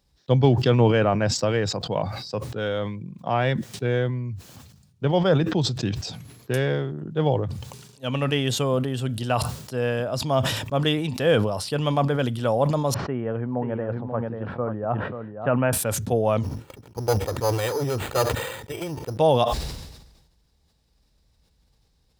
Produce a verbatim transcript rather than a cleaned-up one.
de bokade nog redan nästa resa, tror jag. Så att, eh, nej, det, det var väldigt positivt. Det, det var det. Ja, men det är ju så, det är ju så glatt. Eh, alltså man, man blir inte överraskad, men man blir väldigt glad när man ser hur många det är som faktiskt vill följa Kalmar F F på, på bortaplan med. Och just att det inte bara